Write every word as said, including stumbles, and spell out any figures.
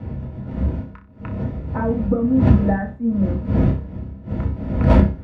Awu gbemumu le asi nɛ.